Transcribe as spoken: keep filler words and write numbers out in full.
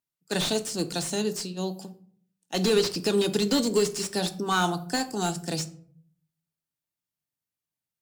украшать свою красавицу елку. А девочки ко мне придут в гости и скажут: мама, как у нас красиво.